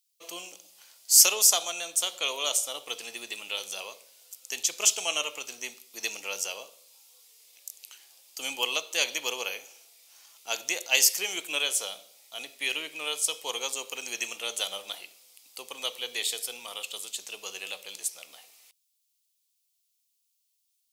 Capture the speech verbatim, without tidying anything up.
सर्वसामान्यांचा कळवळ असणारा प्रतिनिधी विधिमंडळात जावा, त्यांचे प्रश्न मांडणारा प्रतिनिधी विधिमंडळात जावा. तुम्ही बोललात ते अगदी बरोबर आहे. अगदी आईस्क्रीम विकणाऱ्याचा आणि पेरू विकणाऱ्याचा पोरगा जोपर्यंत विधिमंडळात जाणार नाही तोपर्यंत आपल्या देशाचं आणि महाराष्ट्राचं चित्र बदललेलं आपल्याला दिसणार नाही.